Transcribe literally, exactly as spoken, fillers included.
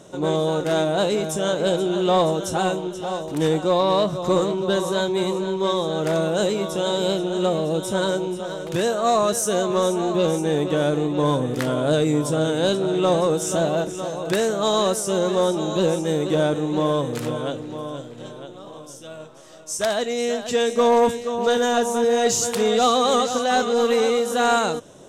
مارایت اللاتن نگاه کن به زمین مارایت اللاتن به آسمان بنگر مارایت الا سر به آسمان بنگر مارایت سری که گفت من از اشتیاق لبریزم